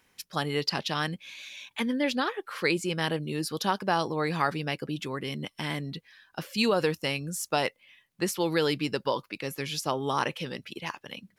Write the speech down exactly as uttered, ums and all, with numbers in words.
plenty to touch on. And then there's not a crazy amount of news. We'll talk about Lori Harvey, Michael B. Jordan, and a few other things, but this will really be the bulk because there's just a lot of Kim and Pete happening.